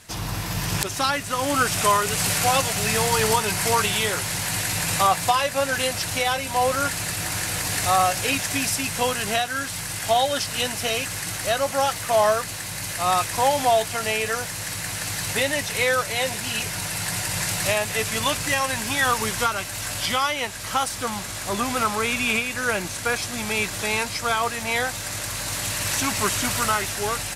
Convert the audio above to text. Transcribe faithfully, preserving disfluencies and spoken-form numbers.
Besides the owner's car, this is probably only one in forty years. Uh, five hundred inch Caddy motor, uh, H P C coated headers, polished intake, Edelbrock carb, uh, chrome alternator, vintage air and heat. And if you look down in here, we've got a giant custom aluminum radiator and specially made fan shroud in here. Super, super nice work.